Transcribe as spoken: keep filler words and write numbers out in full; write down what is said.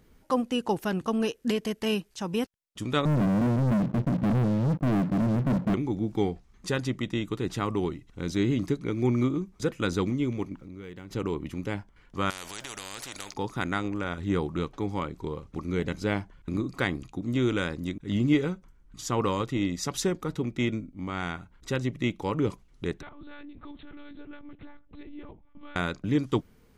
Công ty cổ phần công nghệ đê tê tê cho biết. Chúng ta giống của Google, ChatGPT có thể trao đổi dưới hình thức ngôn ngữ rất là giống như một người đang trao đổi với chúng ta. Và với điều đó thì nó có khả năng là hiểu được câu hỏi của một người đặt ra, ngữ cảnh cũng như là những ý nghĩa. Sau đó thì sắp xếp các thông tin mà ChatGPT có được để tạo ra những câu trả lời rất là mạch lạc, dễ hiểu và liên tục